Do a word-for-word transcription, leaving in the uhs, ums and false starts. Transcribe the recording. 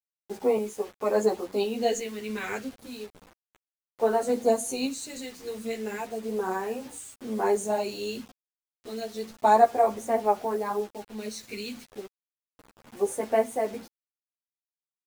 com isso. Por exemplo, tem desenho animado que quando a gente assiste, a gente não vê nada demais, mas aí, quando a gente para para observar com um olhar um pouco mais crítico, você percebe que